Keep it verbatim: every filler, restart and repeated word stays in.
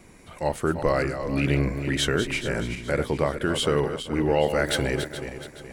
offered by leading research and medical doctors, so we were all vaccinated.